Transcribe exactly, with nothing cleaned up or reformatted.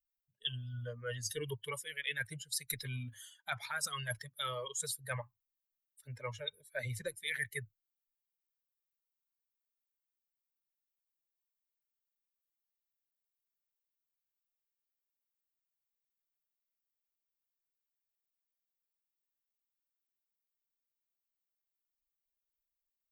الماجستير والدكتوراه في ايه غير انك تمشي في سكه الابحاث او انك تبقى استاذ في الجامعه. فانت لو شا... فهيفيدك في ايه غير كده؟